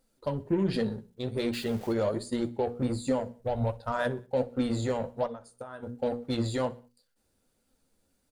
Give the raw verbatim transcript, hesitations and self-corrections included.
Conclusion in Haitian Creole, you see conclusion one more time, conclusion one last time, conclusion.